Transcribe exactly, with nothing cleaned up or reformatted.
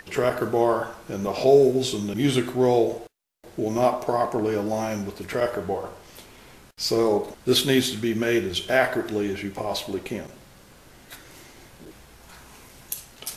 tracker bar, and the holes in the music roll will not properly align with the tracker bar. So this needs to be made as accurately as you possibly can.